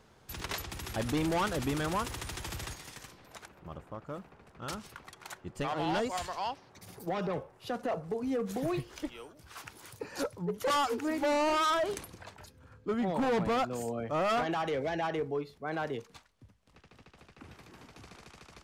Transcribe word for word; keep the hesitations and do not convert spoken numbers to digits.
I beam one, I beam him one. Motherfucker. Huh? You think I'm nice? Armor off. Wando, shut up, boy, yeah, boy. Yo. Bucks, boy. Let me oh go, Bucks. Uh? Right out there, right out there, boys. Right out there.